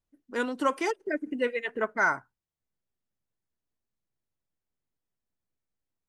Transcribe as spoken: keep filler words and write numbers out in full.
Eu não troquei a peça que deveria trocar.